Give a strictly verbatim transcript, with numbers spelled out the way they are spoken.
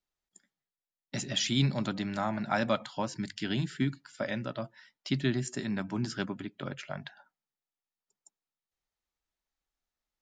Es erschien unter dem Namen Albatros mit geringfügig veränderter Titelliste in der Bundesrepublik Deutschland.